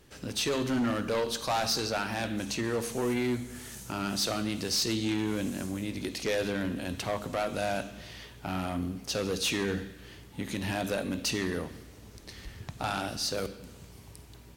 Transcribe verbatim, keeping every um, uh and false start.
the children or adults classes, I have material for you. Uh, so I need to see you, and, and we need to get together and, and talk about that um, so that you're, you can have that material. Uh, so